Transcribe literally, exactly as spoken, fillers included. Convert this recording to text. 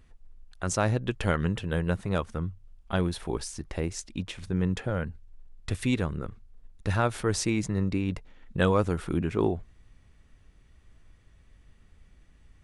As I had determined to know nothing of them, I was forced to taste each of them in turn, to feed on them, to have for a season, indeed, no other food at all.